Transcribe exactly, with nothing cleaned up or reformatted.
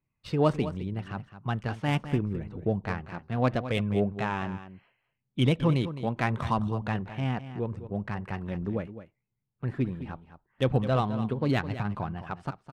เชื่อว่าสิ่งนี้นะครับมันจะแทรกซึมอยู่ในทุกวงการครับไม่ว่าจะเป็นวงการอิเล็กทรอนิกส์วงการคอมวงการแพทย์รวมถึงวงการการเงินด้วยมันคืออย่างนี้ครับเดี๋ยวผมจะลองยกตัวอย่างให้ฟังก่อนนะครับสัก